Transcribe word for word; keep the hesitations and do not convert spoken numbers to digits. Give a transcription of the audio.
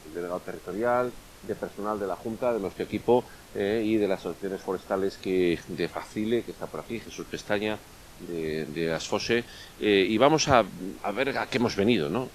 el delegado territorial, de personal de la Junta, de nuestro equipo eh, y de las asociaciones forestales que de Facile, que está por aquí, Jesús Pestaña, de, de Asfose, eh, y vamos a, a ver a qué hemos venido, ¿no?